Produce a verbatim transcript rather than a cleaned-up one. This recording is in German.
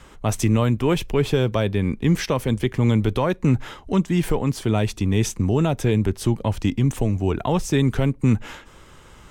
was die neuen Durchbrüche bei den Impfstoffentwicklungen bedeuten und wie für uns vielleicht die nächsten Monate in Bezug auf die Impfung wohl aussehen könnten.